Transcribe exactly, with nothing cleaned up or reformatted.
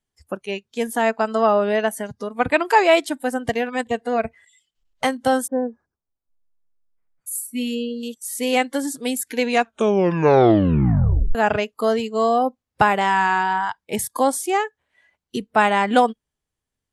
porque quién sabe cuándo va a volver a hacer tour, porque nunca había hecho pues anteriormente tour. Entonces, sí, sí, entonces me inscribí a todo. Agarré código para Escocia y para Londres.